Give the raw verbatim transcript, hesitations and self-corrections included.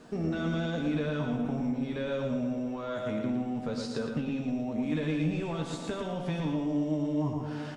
إنما إلهكم إله واحد فاستقيموا إليه واستغفروه